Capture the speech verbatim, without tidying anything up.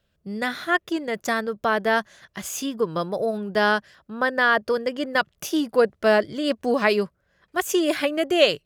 ꯅꯍꯥꯛꯀꯤ ꯅꯆꯥꯅꯨꯄꯥꯗ ꯑꯁꯤꯒꯨꯝꯕ ꯃꯑꯣꯡꯗ ꯃꯅꯥꯇꯣꯟꯗꯒꯤ ꯅꯞꯊꯤ ꯀꯣꯠꯄ ꯂꯦꯞꯄꯨ ꯍꯥꯏꯌꯨ꯫ ꯃꯁꯤ ꯍꯩꯅꯗꯦ꯫